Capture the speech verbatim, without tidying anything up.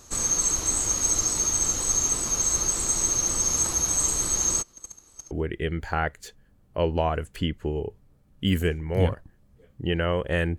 would impact a lot of people even more, yeah. you know, and